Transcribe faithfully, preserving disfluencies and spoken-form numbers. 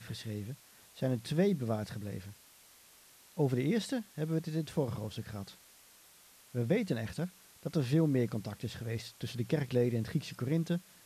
geschreven, zijn er twee bewaard gebleven. Over de eerste hebben we het in het vorige hoofdstuk gehad. We weten echter dat er veel meer contact is geweest tussen de kerkleden in het Griekse Korinthe